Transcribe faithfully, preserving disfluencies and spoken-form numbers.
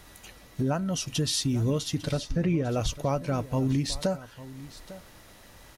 L'anno successivo si trasferì alla squadra paulista.